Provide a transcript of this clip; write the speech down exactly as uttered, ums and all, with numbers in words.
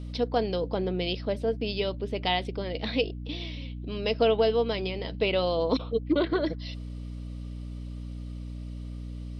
hecho, cuando, cuando me dijo eso, sí, yo puse cara así como de, ay, mejor vuelvo mañana, pero